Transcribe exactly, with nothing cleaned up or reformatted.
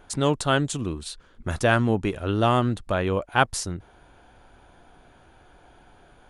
There's no time to lose. Madame will be alarmed by your absence.